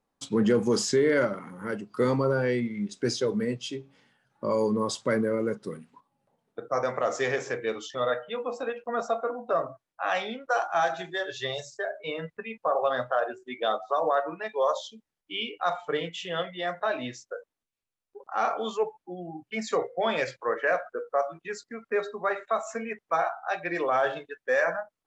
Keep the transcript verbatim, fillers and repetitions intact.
Bom dia a você, a Rádio Câmara e especialmente ao nosso painel eletrônico. Deputado, é um prazer receber o senhor aqui. Eu gostaria de começar perguntando, ainda há divergência entre parlamentares ligados ao agronegócio e a frente ambientalista. A, os, o, quem se opõe a esse projeto, deputado, diz que o texto vai facilitar a grilagem de terra